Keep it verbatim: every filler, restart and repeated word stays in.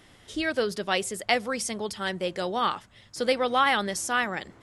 hear those devices every single time they go off. So they rely on this siren.